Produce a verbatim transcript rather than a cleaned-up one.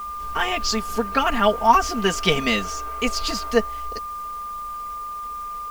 I actually forgot how awesome this game is. It's just... Uh,